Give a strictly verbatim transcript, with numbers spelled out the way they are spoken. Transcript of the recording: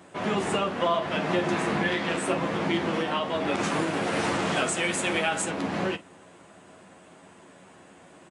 Feel step up and get just big as some of the people we have on the tour. No, seriously, we have some pretty